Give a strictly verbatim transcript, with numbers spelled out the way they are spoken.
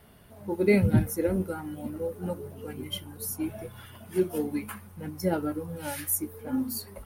uburenganzira bwa muntu no kurwanya Jenoside iyobowe na Byabarumwanzi Francois